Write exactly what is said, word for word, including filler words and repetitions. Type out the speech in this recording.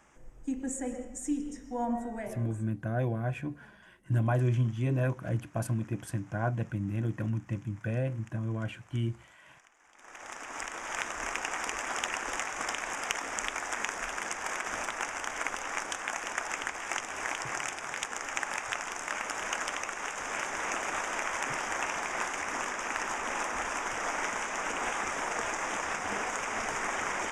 Keep a safe seat warm for Se wear. movimentar, eu acho. Ainda mais hoje em dia, né? A gente passa muito tempo sentado, dependendo, ou então muito tempo em pé. Então eu acho que